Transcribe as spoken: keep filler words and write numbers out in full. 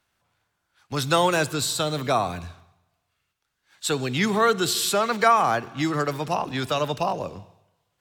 was known as the Son of God. So when you heard the Son of God, you had heard of Apollo. You thought of Apollo.